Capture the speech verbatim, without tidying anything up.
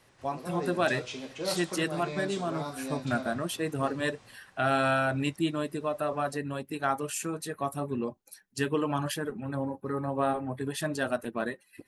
পন্থা হতে পারে সে যে ধর্মেরই মানুষ হোক না কেন, সেই ধর্মের আহ নীতি নৈতিকতা বা যে নৈতিক আদর্শ যে কথাগুলো, যেগুলো মানুষের মনে অনুপ্রেরণা বা মোটিভেশন জাগাতে পারে,